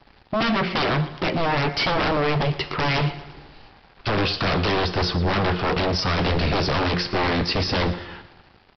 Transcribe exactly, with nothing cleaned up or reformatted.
Never feel that you are too unworthy to pray. Elder Scott gave us this wonderful insight into his own experience. He said,